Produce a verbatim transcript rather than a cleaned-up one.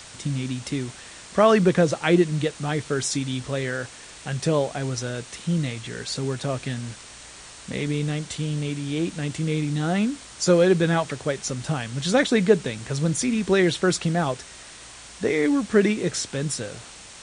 nineteen eighty-two. Probably because I didn't get my first C D player until I was a teenager. So we're talking maybe nineteen eighty-eight, nineteen eighty-nine. So it had been out for quite some time, which is actually a good thing, because when C D players first came out, they were pretty expensive.